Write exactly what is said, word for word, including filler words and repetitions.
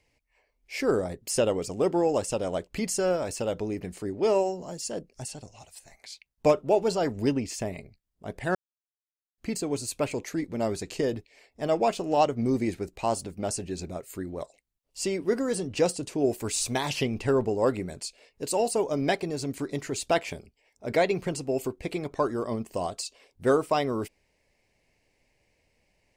Sure, I said I was a liberal, I said I liked pizza, I said I believed in free will, I said I said a lot of things. But what was I really saying? My parents pizza was a special treat when I was a kid, and I watched a lot of movies with positive messages about free will. See, rigor isn't just a tool for smashing terrible arguments, it's also a mechanism for introspection, a guiding principle for picking apart your own thoughts, verifying or